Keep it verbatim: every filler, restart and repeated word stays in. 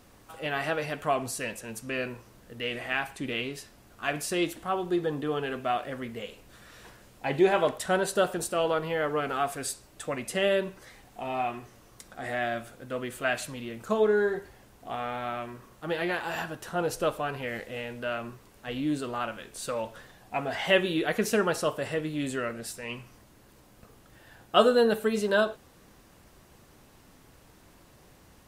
and I haven't had problems since, and it's been a day and a half, two days. I would say it's probably been doing it about every day. I do have a ton of stuff installed on here. I run Office twenty ten. Um, I have Adobe Flash Media Encoder. Um, I mean, I, got, I have a ton of stuff on here, and um, I use a lot of it. So I'm a heavy, I consider myself a heavy user on this thing. Other than the freezing up,